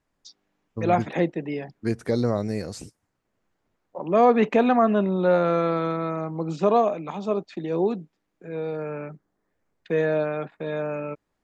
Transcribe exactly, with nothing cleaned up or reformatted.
طب بيلعب في بيت- الحتة دي يعني. بيتكلم عن ايه اصلا؟ والله هو بيتكلم عن ال- المجزرة اللي حصلت في اليهود، آه، في في